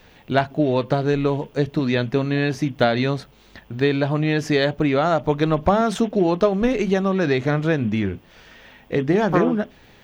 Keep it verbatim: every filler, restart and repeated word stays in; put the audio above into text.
las cuotas de los estudiantes universitarios de las universidades privadas, porque no pagan su cuota un mes y ya no le dejan rendir. Eh, debe haber una,